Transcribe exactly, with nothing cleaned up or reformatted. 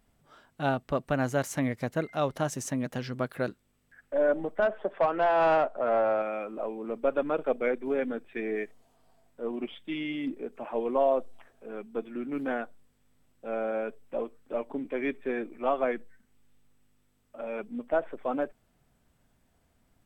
په نظر څنګه کتل او تاسو څنګه تجربه کړل؟ متاسفانه او له بده مرغه باید ووایم چې وروستي تحولات بدلونونه او کوم تغییر چې راغی متاسفانه